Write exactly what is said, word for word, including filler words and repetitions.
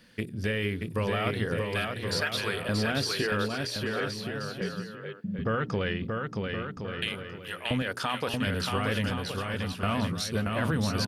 they roll they, out here. Roll out here. Essentially, and last year, last year, Berkeley, Berkeley, Berkeley, your only accomplishment is writing, is writing poems. Then everyone is